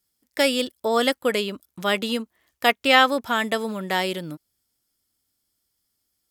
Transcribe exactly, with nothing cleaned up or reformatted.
കയ്യിൽ ഓലക്കുടയും വടിയും കട്യാവുഭാണ്ഡവുമുണ്ടായിരുന്നു.